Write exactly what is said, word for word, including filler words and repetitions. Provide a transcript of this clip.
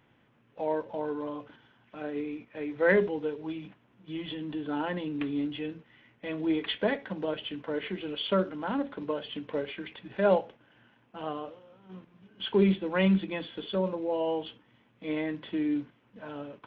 are, are uh, a, a variable that we use in designing the engine, and we expect combustion pressures and a certain amount of combustion pressures to help uh, squeeze the rings against the cylinder walls and to uh,